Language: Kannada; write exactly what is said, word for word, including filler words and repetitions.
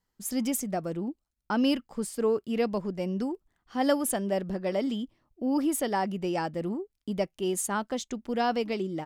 ಸೃಜಿಸಿದವರು ಅಮೀರ್ ಖುಸ್ರೋ ಇರಬಹುದೆಂದು ಹಲವು ಸಂದರ್ಭಗಳಲ್ಲಿ ಊಹಿಸಲಾಗಿದೆಯಾದರೂ ಇದಕ್ಕೆ ಸಾಕಷ್ಟು ಪುರಾವೆಗಳಿಲ್ಲ.